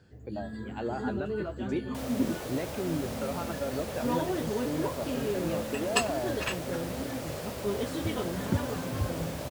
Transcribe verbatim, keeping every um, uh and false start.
يعني على عن نفس البيت، لكن بصراحة أنا جربت أعملها بكل سهولة في أفلام تانية وكده.